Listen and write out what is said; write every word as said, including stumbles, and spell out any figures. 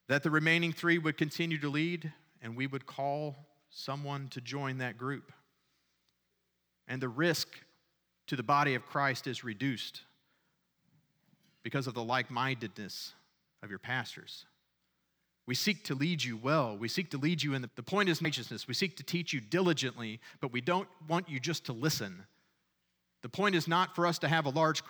that the remaining three would continue to lead, and we would call someone to join that group. And the risk to the body of Christ is reduced because of the like-mindedness of your pastors. We seek to lead you well. We seek to lead you in the, the point is righteousness. We seek to teach you diligently, but we don't want you just to listen. The point is not for us to have a large